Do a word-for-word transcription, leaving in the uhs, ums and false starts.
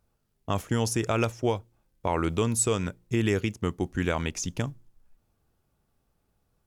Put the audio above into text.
influencé à la fois par le dancehall et les rythmes populaires mexicains,